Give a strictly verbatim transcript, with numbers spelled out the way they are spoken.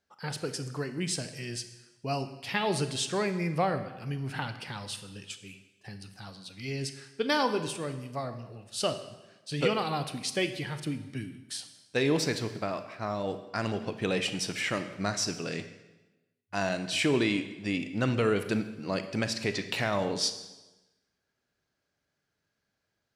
aspects of the Great Reset is, well, cows are destroying the environment. I mean, we've had cows for literally tens of thousands of years, but now they're destroying the environment all of a sudden. So you're not allowed to eat steak, you have to eat boogs. They also talk about how animal populations have shrunk massively, and surely the number of dom- like domesticated cows